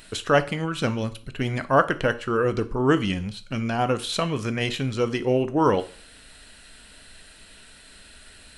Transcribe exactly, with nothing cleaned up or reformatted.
a striking resemblance between the architecture of the Peruvians and that of some of the nations of the Old World.